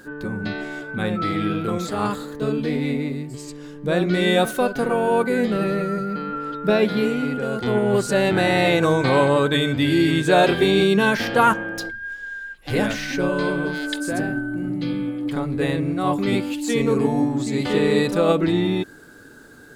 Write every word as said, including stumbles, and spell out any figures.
Achtung, mein Bildungsachterlis, weil mir Vertragene, weil jeder da seine Meinung hat in dieser Wiener Stadt. Herrschaftszeiten kann denn auch nichts in Ruhe sich etablieren.